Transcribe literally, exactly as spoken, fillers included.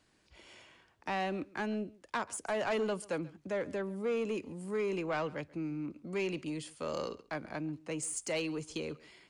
Um, and apps, I, I love them. They're they're really, really well written, really beautiful, and, and they stay with you.